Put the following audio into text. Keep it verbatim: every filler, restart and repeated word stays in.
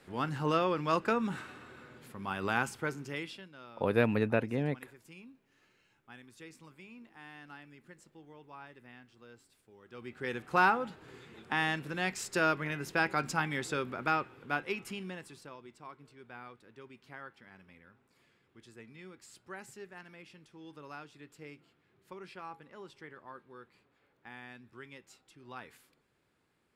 Everyone, hello and welcome for my last presentation of twenty fifteen. My name is Jason Levine, and I am the Principal Worldwide Evangelist for Adobe Creative Cloud. And for the next, uh, bringing this back on time here, so about, about eighteen minutes or so, I'll be talking to you about Adobe Character Animator, which is a new expressive animation tool that allows you to take Photoshop and Illustrator artwork and bring it to life.